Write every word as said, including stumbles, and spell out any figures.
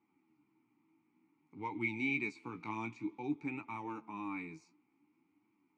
What we need is for God to open our eyes